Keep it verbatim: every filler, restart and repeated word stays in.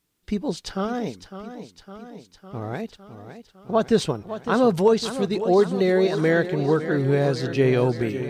People's time. People's time. All right. All right. How about this one? I'm a voice for the ordinary American worker who has a job.